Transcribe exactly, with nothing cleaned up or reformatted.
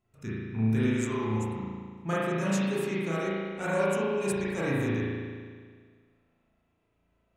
un televizorul nostru. Mai credeam și că fiecare are alți oculeți pe care îi vede.